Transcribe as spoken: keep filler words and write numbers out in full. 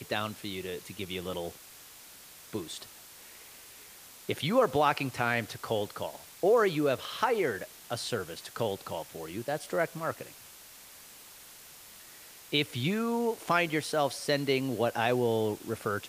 it down for you to, to give you a little boost. If you are blocking time to cold call, or you have hired a service to cold call for you, that's direct marketing. If you find yourself sending what I will refer to